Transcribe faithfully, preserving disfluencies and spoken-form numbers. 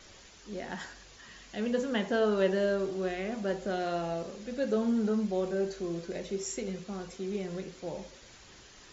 Yeah. I mean doesn't matter whether where, but uh, people don't don't bother to to actually sit in front of T V and wait for